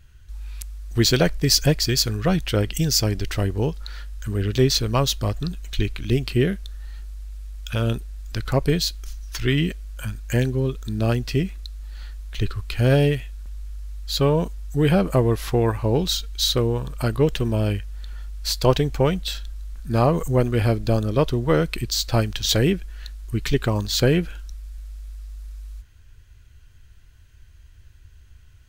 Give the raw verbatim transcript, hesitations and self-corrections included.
We select this axis and right drag inside the triball, and we release the mouse button, click link here, and the copy is three and angle ninety. Click OK. So we have our four holes, so I go to my starting point. Now when we have done a lot of work, it's time to save. We click on save.